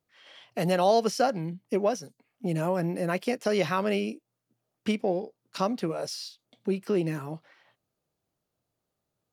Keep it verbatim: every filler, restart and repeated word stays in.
And then all of a sudden it wasn't, you know, and, and I can't tell you how many people come to us weekly now